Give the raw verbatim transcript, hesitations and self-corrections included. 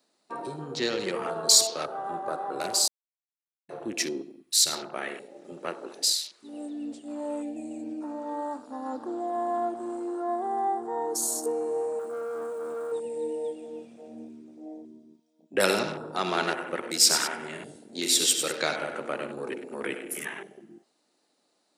Injil Yohanes bab empat belas, tujuh sampai empat belas. Dalam amanat perpisahannya, Yesus berkata kepada murid-murid-Nya,